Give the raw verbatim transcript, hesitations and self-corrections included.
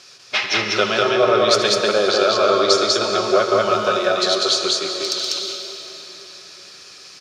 Juntament amb la revista impresa, la revista té una web amb materials específics.